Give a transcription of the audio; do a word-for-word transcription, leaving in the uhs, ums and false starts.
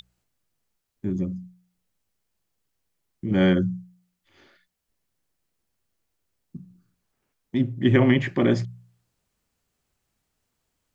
Exato. É, e, e realmente parece.